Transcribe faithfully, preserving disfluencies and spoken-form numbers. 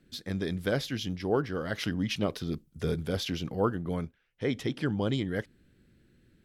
And the investors in Georgia are actually reaching out to the, the investors in Oregon going, hey, take your money and your